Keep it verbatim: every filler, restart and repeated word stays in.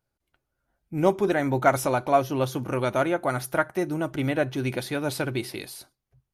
No podrà invocar-se la clàusula subrogatòria quan es tracte d'una primera adjudicació de servicis.